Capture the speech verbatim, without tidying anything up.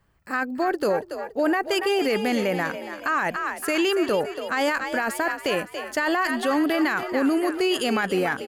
ᱟᱠᱵᱚᱨ ᱫᱚ ᱚᱱᱟ ᱛᱮᱜᱮᱭ ᱨᱮᱵᱮᱱ ᱞᱮᱱᱟ ᱟᱨ ᱥᱮᱞᱤᱢ ᱫᱚ ᱟᱭᱟᱜ ᱯᱨᱟᱥᱟᱫᱽ ᱛᱮ ᱪᱟᱞᱟᱜ ᱡᱚᱝ ᱨᱮᱱᱟᱜ ᱚᱱᱩᱢᱚᱛᱤᱭ ᱮᱢᱟᱫᱮᱭᱟ ᱾